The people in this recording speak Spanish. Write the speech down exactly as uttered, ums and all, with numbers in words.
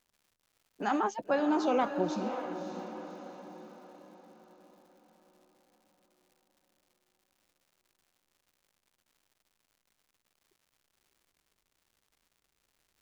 Nada más se puede una sola cosa.